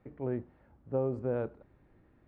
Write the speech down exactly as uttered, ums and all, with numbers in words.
particularly those that